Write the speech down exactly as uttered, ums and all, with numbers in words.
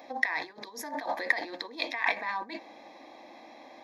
cả yếu tố dân tộc với cả yếu tố hiện đại vào mix